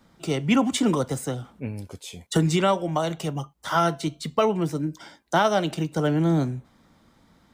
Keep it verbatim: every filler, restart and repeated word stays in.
이렇게 밀어붙이는 것 같았어요. 음, 그치. 전진하고 막 이렇게 막 다 짓밟으면서 나아가는 캐릭터라면은